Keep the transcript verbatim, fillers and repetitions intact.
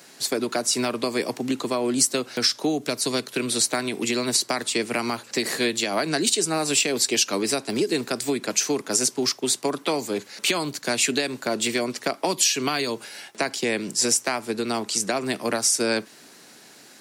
Edukacji Narodowej opublikowało listę szkół, placówek, którym zostanie udzielone wsparcie w ramach tych działań. Na liście znalazły się ełckie szkoły, zatem jedynka, dwójka, czwórka, zespół szkół sportowych, piątka, siódemka, dziewiątka otrzymają takie zestawy do nauki zdalnej oraz